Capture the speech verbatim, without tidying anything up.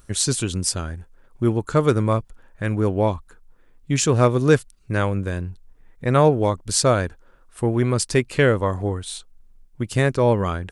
your sisters inside. We will cover them up, and we'll walk. You shall have a lift now and then, and I'll walk beside, for we must take care of our horse. We can't all ride.